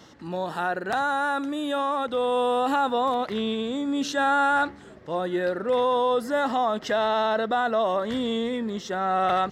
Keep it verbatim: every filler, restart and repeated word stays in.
محرم میاد و هوایی میشم، پای روزه ها کربلایی میشم.